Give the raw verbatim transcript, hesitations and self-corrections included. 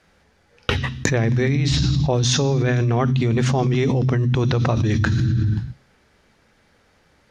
Libraries also were not uniformly open to the public.